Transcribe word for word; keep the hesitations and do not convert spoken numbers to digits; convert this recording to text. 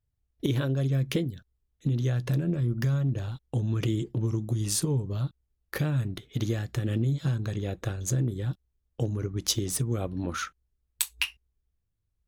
Ihanga rya Kenya niryatana na Uganda omuri burugwizooba kandi ryatana n'ihanga rya Tanzania omuri bukiizi bwa bumosho.